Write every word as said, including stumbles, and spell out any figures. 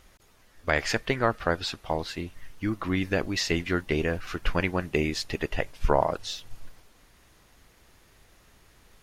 By accepting our privacy policy, you agree that we save your data for twenty-one days to detect frauds.